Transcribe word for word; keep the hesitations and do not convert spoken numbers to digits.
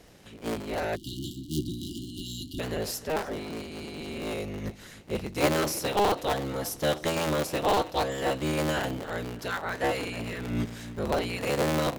إياك نستعين اهدنا الصراط المستقيم صراط الذين أنعمت عليهم غير المغضوب